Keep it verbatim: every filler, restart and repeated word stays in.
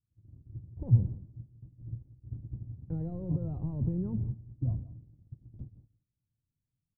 And I got a little bit of that jalapeno. Yeah.